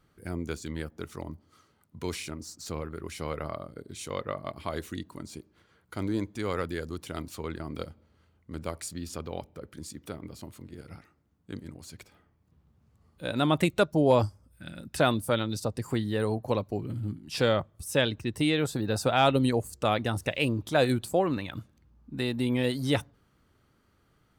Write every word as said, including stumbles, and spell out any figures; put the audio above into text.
en decimeter från börsens server och köra, köra high frequency. Kan du inte göra det, då är trendföljande med dagsvisa data i princip det enda som fungerar. Det är min åsikt. När man tittar på trendföljande strategier och kollar på köp, säljkriterier och så vidare, så är de ju ofta ganska enkla i utformningen. Det, det är inga jätte